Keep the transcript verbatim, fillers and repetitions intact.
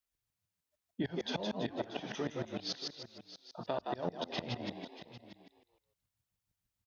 You have told it into dreams about the old king.